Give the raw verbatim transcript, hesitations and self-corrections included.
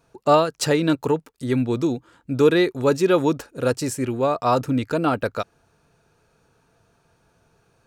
ಅ ಛೈನಕೃಪ್ ಎಂಬುದು ದೊರೆ ವಜಿರವುಧ್ ರಚಿಸಿರುವ ಆಧುನಿಕ ನಾಟಕ.